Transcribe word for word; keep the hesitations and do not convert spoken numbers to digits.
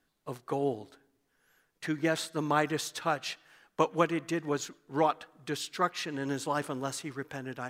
of gold. To, yes, the Midas touch, but what it did was wrought destruction in his life unless he repented. I,